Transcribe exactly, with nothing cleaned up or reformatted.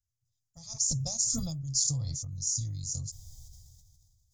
Perhaps the best remembered story from the series of